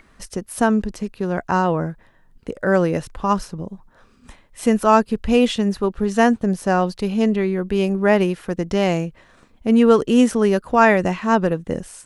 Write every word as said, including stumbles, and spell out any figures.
at some particular hour, the earliest possible, since occupations will present themselves to hinder your being ready for the day, and you will easily acquire the habit of this.